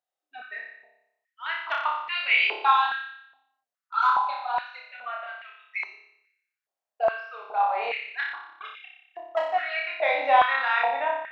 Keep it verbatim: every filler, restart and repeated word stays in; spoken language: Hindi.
आपके पास एकदम आता जो सरसों का वही है ना मतलब ये कि कहीं जाने लायक भी ना